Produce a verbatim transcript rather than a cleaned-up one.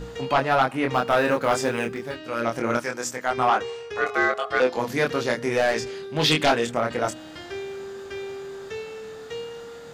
un pañal aquí en Matadero, que va a ser el epicentro de la celebración de este carnaval, de conciertos y actividades musicales para que las